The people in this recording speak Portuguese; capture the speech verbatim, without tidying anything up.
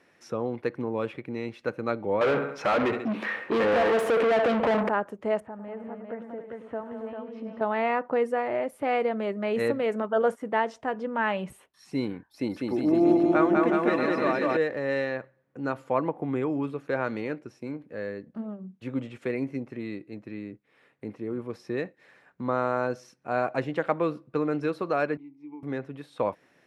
tecnológica que nem a gente está tendo agora, sabe? E é... para você que já tem contato, ter essa mesma percepção, gente, então é a coisa é séria mesmo, é isso é... mesmo, a velocidade está demais. Sim, sim, sim. Tipo, sim, sim, sim. A única diferença, eu acho, é, é na forma como eu uso a ferramenta, assim, é, hum. digo de diferente entre, entre, entre eu e você, mas a, a gente acaba, pelo menos eu sou da área de desenvolvimento de software.